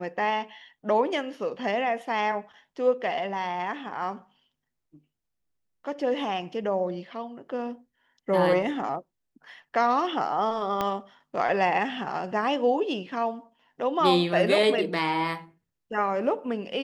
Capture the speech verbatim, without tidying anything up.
người ta đối nhân xử thế ra sao. Chưa kể là họ có chơi hàng chơi đồ gì không nữa cơ. Rồi Trời, họ có họ gọi là họ gái gú gì không, đúng không? gì mà Tại lúc ghê vậy mình bà. trời lúc mình